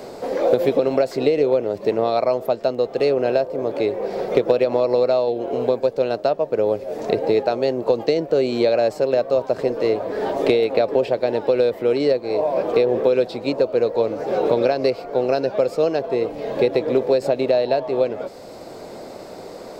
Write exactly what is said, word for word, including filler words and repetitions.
Me fui con un brasilero y bueno, este, nos agarraron faltando tres, una lástima que, que podríamos haber logrado un, un buen puesto en la etapa, pero bueno, este, también contento y agradecerle a toda esta gente que, que apoya acá en el pueblo de Florida, que, que es un pueblo chiquito pero con, con, grandes, con grandes personas, este, que este club puede salir adelante y bueno.